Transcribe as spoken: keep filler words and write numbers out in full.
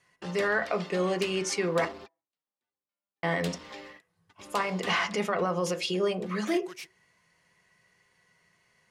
Their ability to rest and find different levels of healing really